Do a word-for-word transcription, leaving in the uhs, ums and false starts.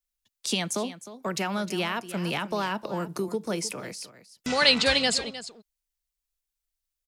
cancel, cancel or download, or download the app the from the Apple app or Google Play stores. Morning, joining us.